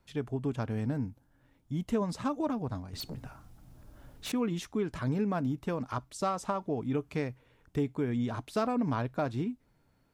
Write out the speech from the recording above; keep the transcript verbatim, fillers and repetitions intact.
실의 보도 자료에는 이태원 사고라고 나와 있습니다. 시월 이십구일 당일만 이태원 압사 사고 이렇게 돼 있고요. 이 압사라는 말까지